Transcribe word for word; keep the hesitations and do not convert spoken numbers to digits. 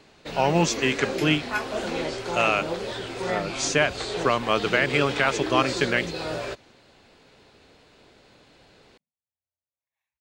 Almost a complete uh, uh, set from uh, the Van Halen Castle Donington nineteen